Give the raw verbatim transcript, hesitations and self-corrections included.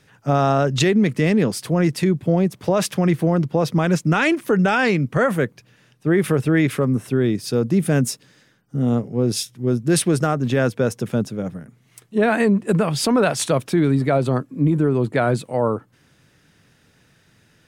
Uh, Jaden McDaniels, twenty-two points, plus twenty-four in the plus minus, nine for nine, perfect, three for three from the three. So defense uh, was was this was not the Jazz best defensive effort. Yeah, and the, some of that stuff too. These guys aren't. Neither of those guys are